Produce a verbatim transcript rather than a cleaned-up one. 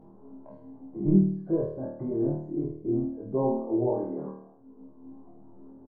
His first appearance is in Dog Warrior.